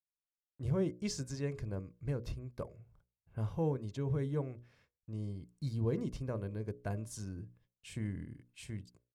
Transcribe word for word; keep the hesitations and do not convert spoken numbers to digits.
你会一时之间可能没有听懂，然后你就会用你以为你听到的那个单字去去